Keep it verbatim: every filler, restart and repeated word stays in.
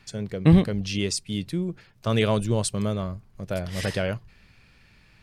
comme, mm-hmm. comme G S P et tout. T'en es rendu en ce moment dans, dans, ta, dans ta carrière?